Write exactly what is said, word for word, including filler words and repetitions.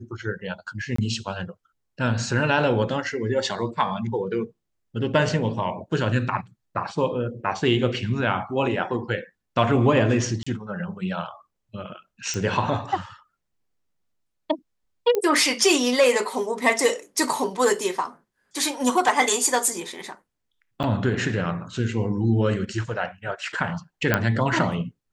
不是这样的，可能是你喜欢那种。但死人来了，我当时我记得小时候看完之后，我都我都担心，我靠，不小心打打碎呃打碎一个瓶子呀、玻璃呀，会不会导致我也类似剧中的人物一样，呃，死掉？这就是这一类的恐怖片儿最最恐怖的地方，就是你会把它联系到自己身上。嗯，对，是这样的。所以说，如果有机会的话，你一定要去看一下，这两天刚上嗯，映。